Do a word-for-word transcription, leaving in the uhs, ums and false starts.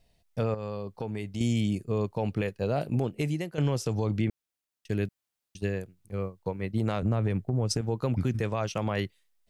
uh, comedii uh, complete, da? Bun, evident că nu o să vorbim cele de uh, comedii, n-avem cum, o să evocăm câteva așa mai